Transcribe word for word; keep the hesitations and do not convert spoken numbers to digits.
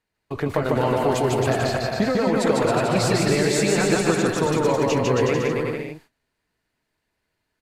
Confront the law enforcement pass. You don't know what's going on. He's sitting there, seeing how this person's throwing garbage and burning.